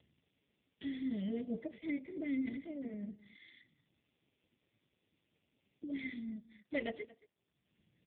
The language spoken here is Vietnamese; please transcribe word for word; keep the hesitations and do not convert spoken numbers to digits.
À, là một cấp hai, cấp ba hả? Hay là... Wow, bạn đã thích